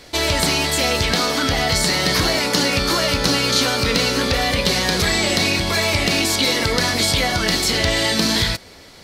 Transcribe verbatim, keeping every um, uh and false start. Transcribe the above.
Is he taking all the medicine? Quickly, quickly jumping in the bed again. Pretty, pretty skin around your skeleton.